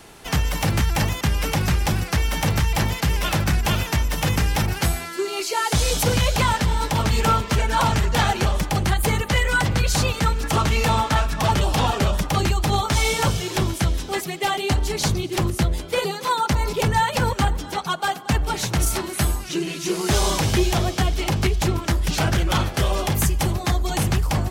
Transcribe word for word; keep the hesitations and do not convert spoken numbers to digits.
جونی جونم بیا درد به جونم شب مهتاب سی تو آواز میخونم